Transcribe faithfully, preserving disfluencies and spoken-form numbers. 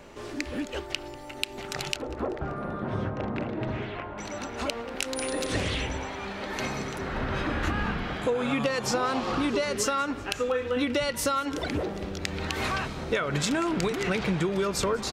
Oh, you dead, son? You dead, son? That's the way Link. You dead, son? Yo, did you know Link can dual wield swords?